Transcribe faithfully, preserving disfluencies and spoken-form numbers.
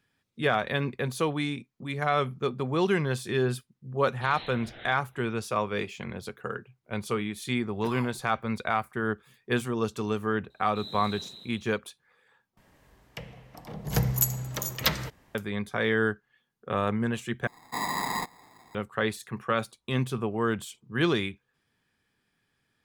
Yeah, and and so we we have the the wilderness is what happens after the salvation has occurred. And so you see the wilderness happens after Israel is delivered out of bondage to Egypt. The entire uh, ministry of Christ compressed into the words, really,